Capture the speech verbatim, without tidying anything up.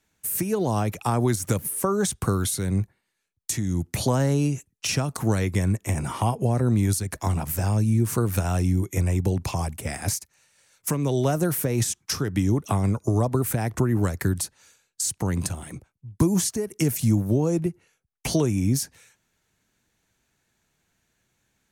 feel like I was the first person to play Chuck Reagan and Hot Water music on a value for value enabled podcast from the Leatherface tribute on Rubber Factory Records, Springtime. Boost it if you would, please.